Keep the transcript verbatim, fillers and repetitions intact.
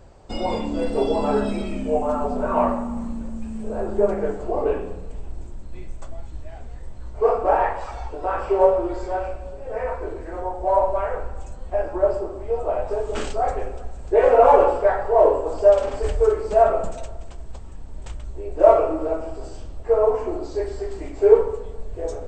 twenty-six to one hundred eighty-four miles an hour. And that is going to conclude it. Cliff Bax is not sure whether this session is active. Your number one qualifier has the rest of the field at tenth and second. David Owens got close with seventy-six thirty-seven. Dean Duggan, who's up just a skosh with a six sixty-two. Kevin